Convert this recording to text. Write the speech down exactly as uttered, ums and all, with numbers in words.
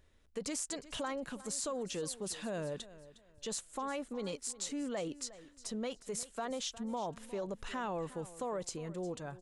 The distant clank of the soldiers was heard, just five minutes too late to make this vanished mob feel the power of authority and order.